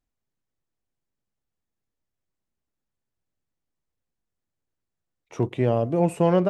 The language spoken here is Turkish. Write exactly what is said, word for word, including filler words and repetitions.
Çok iyi abi. O sonradan